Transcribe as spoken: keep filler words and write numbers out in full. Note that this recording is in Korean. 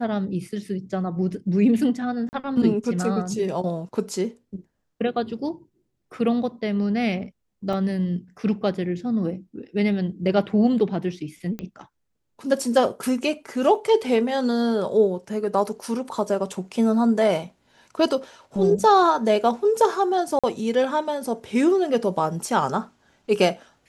사람 있을 수 있잖아. 무, 무임승차하는 사람도 응, 그치, 있지만. 그치. 어, 그치. 그래가지고 그런 것 때문에 나는 그룹까지를 선호해. 왜- 왜냐면 내가 도움도 받을 수 있으니까. 근데 진짜 그게 그렇게 되면은, 어, 되게 나도 그룹 과제가 좋기는 한데, 그래도 어, 혼자, 내가 혼자 하면서 일을 하면서 배우는 게 더 많지 않아? 이게